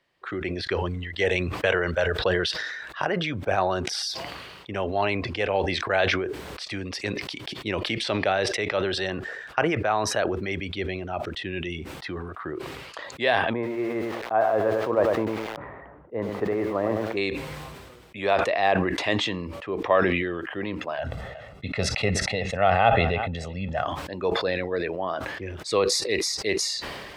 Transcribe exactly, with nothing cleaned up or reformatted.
recruiting is going and you're getting better and better players. How did you balance, you know, wanting to get all these graduate students in, you know, keep some guys, take others in? How do you balance that with maybe giving an opportunity to a recruit? Yeah, I mean, I, I, that's what I think in today's landscape, you have to add retention to a part of your recruiting plan. Because kids can, if they're not happy, they can just leave now and go play anywhere they want. Yeah. So it's it's it's